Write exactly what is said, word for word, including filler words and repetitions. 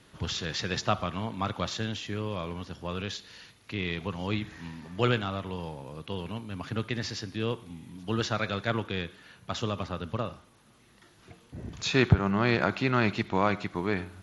pues se, se destapa, ¿no? Marco Asensio, hablamos de jugadores que, bueno, hoy vuelven a darlo todo, ¿no? Me imagino que en ese sentido vuelves a recalcar lo que pasó la pasada temporada. Sí, pero no hay, aquí no hay equipo A, equipo B.